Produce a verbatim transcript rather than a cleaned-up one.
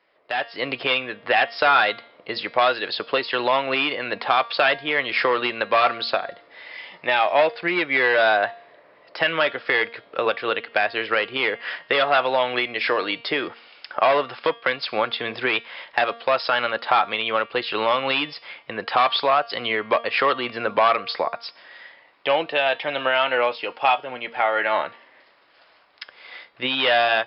That's indicating that that side is your positive. So place your long lead in the top side here and your short lead in the bottom side. Now all three of your uh, ten microfarad electrolytic capacitors right here, they all have a long lead and a short lead too. All of the footprints, one, two, and three, have a plus sign on the top, meaning you want to place your long leads in the top slots and your short leads in the bottom slots. Don't uh, turn them around or else you'll pop them when you power it on. The uh,